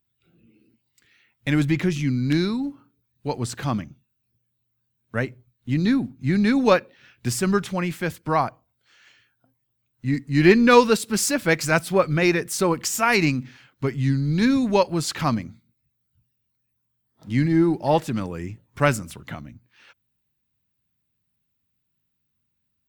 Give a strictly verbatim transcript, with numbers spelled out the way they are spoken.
And it was because you knew what was coming, right? You knew. You knew what December twenty-fifth brought. You, you didn't know the specifics. That's what made it so exciting, but you knew what was coming. You knew ultimately presents were coming.